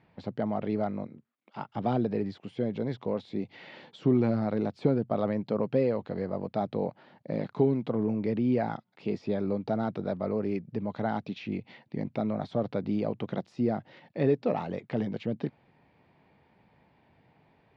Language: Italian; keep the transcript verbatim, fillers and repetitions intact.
sappiamo arrivano a, a valle delle discussioni dei giorni scorsi sulla relazione del Parlamento europeo che aveva votato eh, contro l'Ungheria, che si è allontanata dai valori democratici diventando una sorta di autocrazia elettorale. Calenda ci mette